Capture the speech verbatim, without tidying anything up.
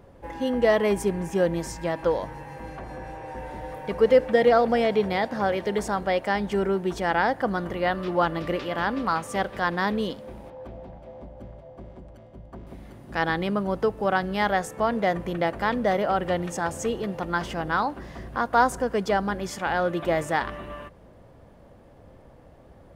hingga rezim Zionis jatuh. Dikutip dari Al-Mayadin titik net, hal itu disampaikan juru bicara Kementerian Luar Negeri Iran, Nasser Kanani. Kanani mengutuk kurangnya respon dan tindakan dari organisasi internasional atas kekejaman Israel di Gaza.